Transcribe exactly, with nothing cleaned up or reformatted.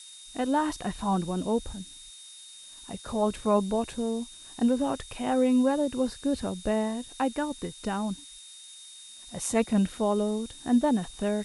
At last I found one open. I called for a bottle, and without caring whether it was good or bad, I gulped it down. A second followed, and then a third.